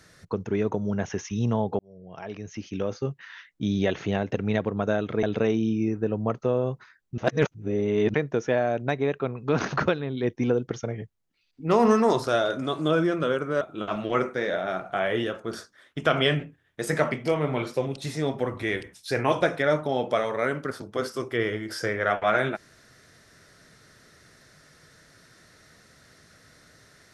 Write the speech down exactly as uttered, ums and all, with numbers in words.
construido como un asesino, como alguien sigiloso, y al final termina por matar al rey, al rey de los muertos de frente, o sea, nada que ver con, con, con el estilo del personaje. No, no, no, o sea, no, no debían de haber dado la muerte a, a ella, pues. Y también, ese capítulo me molestó muchísimo porque se nota que era como para ahorrar en presupuesto que se grabara en la